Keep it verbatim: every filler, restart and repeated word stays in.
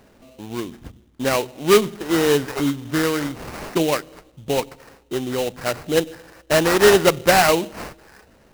Ruth. Now, Ruth is a very short book in the Old Testament, and it is about